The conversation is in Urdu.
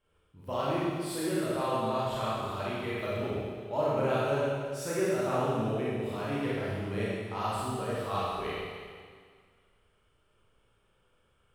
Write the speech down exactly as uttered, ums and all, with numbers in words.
والد سید عطاء اللہ شاہ بخاری کے قدموں اور برادر سید عطاء المؤمن بخاری کے پہلو میں آسودۂ خاک ہوئے۔